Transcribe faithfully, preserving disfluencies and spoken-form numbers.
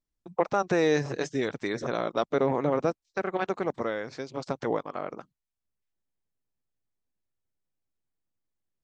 Lo importante es, es divertirse, la verdad, pero la verdad te recomiendo que lo pruebes, es bastante bueno, la verdad.